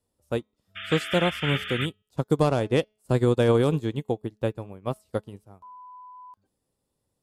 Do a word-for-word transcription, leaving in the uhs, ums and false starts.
ださい。そしたらその人に着払いで作業代をよんじゅうにこ送りたいと思います。ヒカキンさん。